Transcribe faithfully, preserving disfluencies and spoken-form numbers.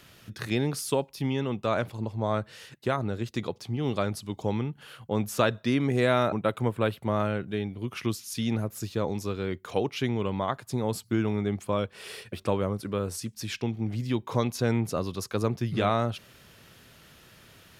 Trainings zu optimieren und da einfach nochmal, ja, eine richtige Optimierung reinzubekommen. Und seitdem her, und da können wir vielleicht mal den Rückschluss ziehen, hat sich ja unsere Coaching- oder Marketing-Ausbildung in dem Fall, ich glaube, wir haben jetzt über siebzig Stunden Video-Content, also das gesamte Jahr